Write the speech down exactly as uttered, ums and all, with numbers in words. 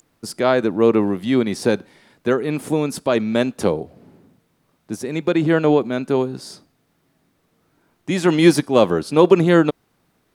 this guy that wrote a review, and he said, they're influenced by Mento. Does anybody here know what Mento is? These are music lovers. Nobody here knows